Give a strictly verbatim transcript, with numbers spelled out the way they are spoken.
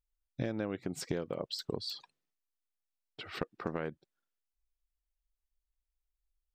And then we can scale the obstacles to provide